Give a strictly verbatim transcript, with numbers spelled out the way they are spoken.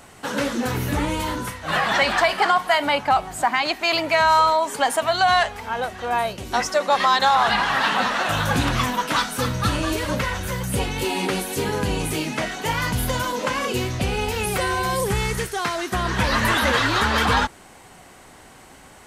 With my friends. They've taken off their makeup, so how are you feeling, girls? Let's have a look. I look great. I've still got mine on.